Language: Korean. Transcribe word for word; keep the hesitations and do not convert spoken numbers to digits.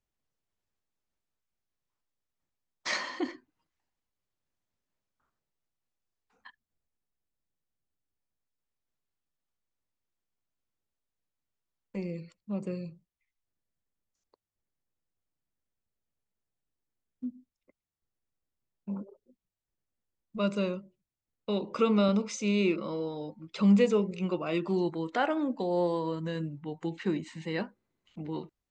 네, 맞아요. 음, 맞아요. 어, 그러면 혹시, 어, 경제적인 거 말고, 뭐, 다른 거는 뭐, 목표 있으세요? 뭐,